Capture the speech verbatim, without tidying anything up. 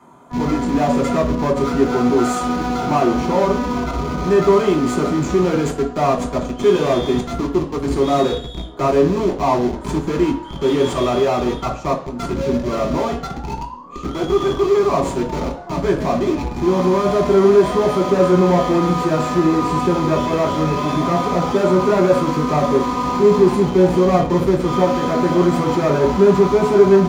Condițiile astea, statul poate să fie condus mai ușor. Ne dorim să fim și noi respectați ca și celelalte structuri profesionale care nu au suferit tăieri salariale așa cum se întâmplă la noi și pentru drepturile noastre, că avem familii. Eu în momentul dat treburile nu afectează numai poliția și sistemul de apărare și republic, afectează întreaga societate, inclusiv pensionari, profesori și alte categorii sociale. Noi încercăm să revenim